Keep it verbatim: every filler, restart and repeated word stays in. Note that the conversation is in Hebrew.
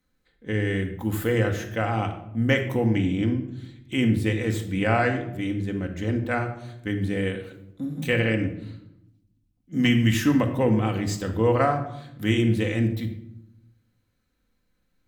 גופי השקעה מקומיים, אם זה אס בי איי ואם זה מג'נטה ואם זה קרן משום מקום אריסטגורה ואם זה אנטי